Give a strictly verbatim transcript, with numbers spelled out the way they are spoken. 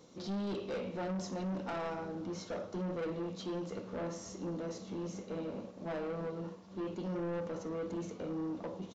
Key advancement are disrupting value chains across industries uh, while creating new possibilities and opportunities.